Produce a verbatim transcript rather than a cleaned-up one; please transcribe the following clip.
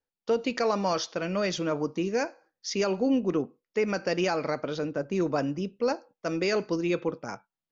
Tot i que la mostra no és una botiga, si algun grup té material representatiu vendible, també el podria portar.